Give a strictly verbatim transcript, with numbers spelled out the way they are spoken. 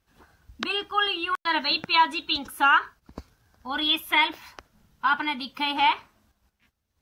बिल्कुल यूं भाई प्याजी पिंक सा। और ये सेल्फ आपने दिखे है